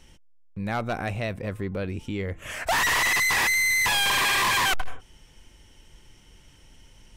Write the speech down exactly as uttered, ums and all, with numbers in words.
Now that I have everybody here.